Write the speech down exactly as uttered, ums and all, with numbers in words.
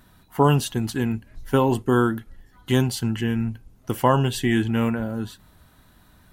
For instance, in Felsberg, Gensungen, the pharmacy is known as